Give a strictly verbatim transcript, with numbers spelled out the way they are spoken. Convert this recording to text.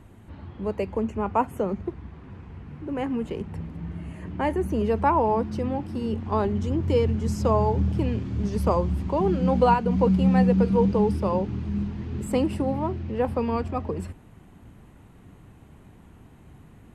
Vou ter que continuar passando do mesmo jeito. Mas assim, já tá ótimo que, olha, o dia inteiro de sol, que de sol, ficou nublado um pouquinho, mas depois voltou o sol. Sem chuva, já foi uma ótima coisa.